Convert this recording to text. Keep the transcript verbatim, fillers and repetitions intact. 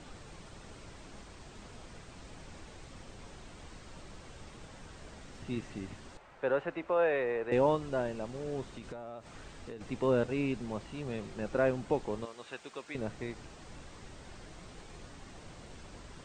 Sí, sí. Pero ese tipo de, de onda en la música, el tipo de ritmo, así me, me atrae un poco. No, no sé, ¿tú qué opinas? ¿Qué,